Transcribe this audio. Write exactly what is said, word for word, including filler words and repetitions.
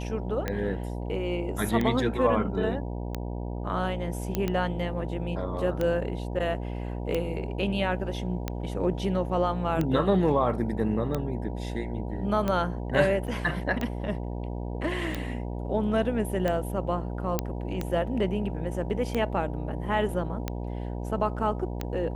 meşhurdu. Evet. Ee, Acemi sabahın Cadı köründe vardı. aynen Sihirli Annem, Acemi Tamam. Cadı, işte e, en iyi arkadaşım işte o Cino falan vardı. Nana mı vardı bir de? Nana mıydı? Bir şey miydi? Nana, evet. Onları mesela sabah kalkıp izlerdim. Dediğin gibi mesela bir de şey yapardım ben her zaman. Sabah kalkıp e,